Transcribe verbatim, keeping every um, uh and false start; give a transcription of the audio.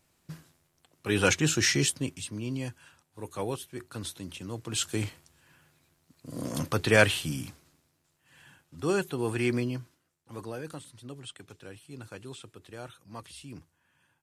произошли существенные изменения в руководстве Константинопольской патриархии. До этого времени во главе Константинопольской патриархии находился патриарх Максим,